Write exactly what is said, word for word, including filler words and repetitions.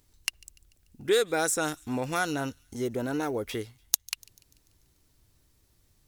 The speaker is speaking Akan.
Du ebiasa mmɔho anan yɛ aduanan awɔtwe.